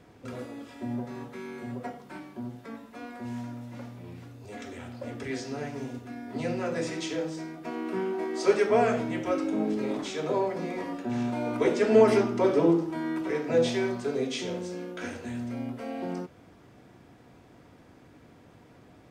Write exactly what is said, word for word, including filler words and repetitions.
Ни клят, ни признаний не надо сейчас. Судьба неподкупный чиновник, быть может, падут предначертанный час.